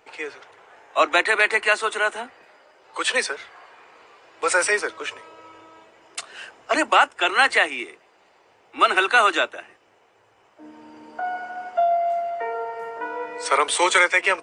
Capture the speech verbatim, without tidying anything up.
Sir. और बैठे बैठे क्या सोच रहा था? कुछ नहीं सर, बस ऐसे ही सर, कुछ नहीं। अरे बात करना चाहिए, मन हल्का हो जाता है। सर हम सोच रहे थे कि हम